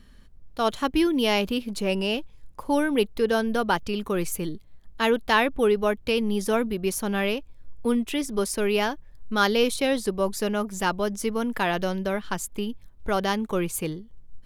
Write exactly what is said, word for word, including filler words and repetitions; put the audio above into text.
তথাপিও ন্যায়াধীশ ঝেঙে খোৰ মৃত্যুদণ্ড বাতিল কৰিছিল আৰু তাৰ পৰিৱৰ্তে নিজৰ বিবেচনাৰে ঊনত্ৰিছ বছৰীয়া মালয়েছিয়াৰ যুৱকজনক যাৱজ্জীৱন কাৰাদণ্ডৰ শাস্তি প্ৰদান কৰিছিল।